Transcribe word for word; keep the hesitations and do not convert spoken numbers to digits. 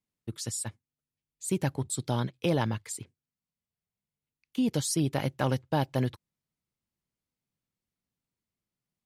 Sitä kutsutaan elämäksi. Kiitos siitä, että olet päättänyt